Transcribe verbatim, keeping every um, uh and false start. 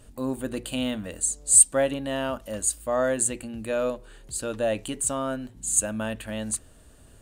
over the canvas, spreading out as far as it can go so that it gets on semi-transparent.